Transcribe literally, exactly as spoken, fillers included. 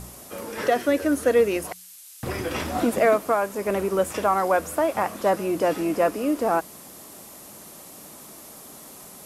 Definitely consider these. These arrow frogs are going to be listed on our website at w w w dot